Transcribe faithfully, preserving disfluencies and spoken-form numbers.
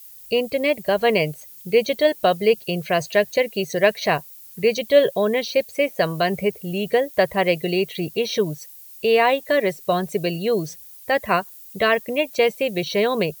internet governance, digital public infrastructure की सुरक्षा, digital ownership से संबंधित लीगल तथा रेगुलेटरी इशूज़, ए आई का रिस्पॉन्सिबल यूज़ तथा डार्कनेट जैसे विषयों में